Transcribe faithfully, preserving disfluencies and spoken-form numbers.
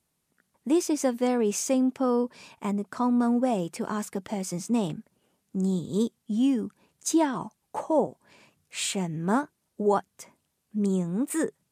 This is a very simple and common way to ask a person's name. 你 you 叫 call 什么 what 名字